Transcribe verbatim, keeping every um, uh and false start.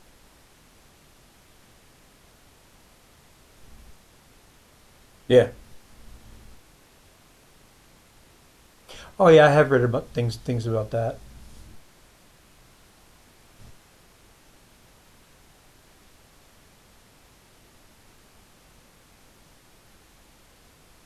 Yeah. Oh yeah, I have read about things things about that.